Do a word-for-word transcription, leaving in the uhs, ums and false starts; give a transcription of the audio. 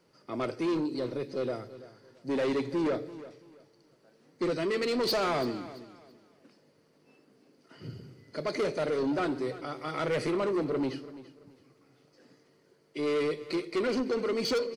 a Martín y al resto de la, de la directiva. Pero también venimos a, capaz que hasta redundante, a, a reafirmar un compromiso. Eh, que, que no es un compromiso